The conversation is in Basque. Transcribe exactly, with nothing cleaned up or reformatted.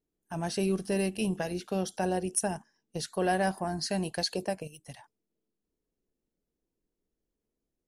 Hamasei urterekin Parisko ostalaritza eskolara joan zen ikasketak egitera.